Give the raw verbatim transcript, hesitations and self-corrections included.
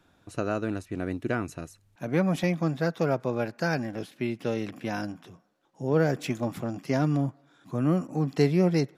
Nos ha dado en las bienaventuranzas. Abbiamo già incontrato la povertà nello spirito del pianto. Ora ci confrontiamo con un ulteriore